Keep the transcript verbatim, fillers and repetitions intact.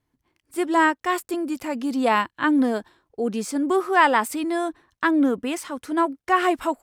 जेब्ला कास्टिं दिथागिरिया आंनो अ'डिशनबो होआलासैनो आंनो बे सावथुनाव गाहाय फावखौ